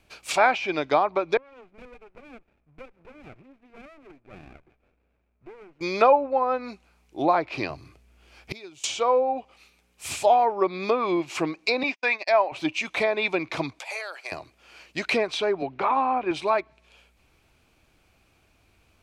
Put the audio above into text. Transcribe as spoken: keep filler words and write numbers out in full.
fashion a God, but there is no other God but God. He's the only God. There is no one like him. He is so far removed from anything else that you can't even compare him. You can't say, well, God is like